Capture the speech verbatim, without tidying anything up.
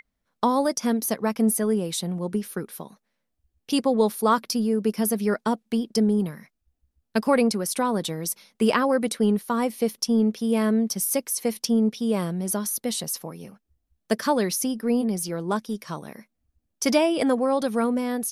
All attempts at reconciliation will be fruitful. People will flock to you because of your upbeat demeanor. According to astrologers, the hour between five fifteen p m to six fifteen p m is auspicious for you. The color sea green is your lucky color. Today, in the world of romance,